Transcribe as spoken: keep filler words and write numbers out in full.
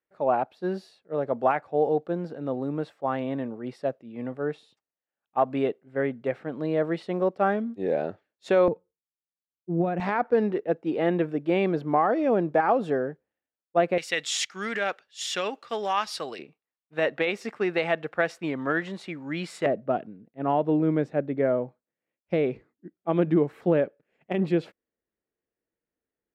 collapses or like a black hole opens and the Lumas fly in and reset the universe, albeit very differently every single time. Yeah. So what happened at the end of the game is Mario and Bowser, like I said, screwed up so colossally that basically they had to press the emergency reset button and all the Lumas had to go, hey, I'm going to do a flip and just